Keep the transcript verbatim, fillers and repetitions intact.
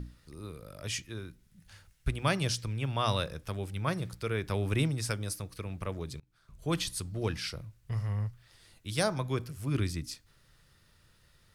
понимание, что мне мало того внимания, которое, того времени совместного, которое мы проводим. Хочется больше. Uh-huh. И я могу это выразить